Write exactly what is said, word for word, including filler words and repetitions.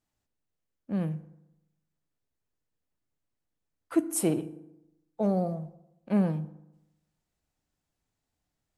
응. 그치. 어, 응.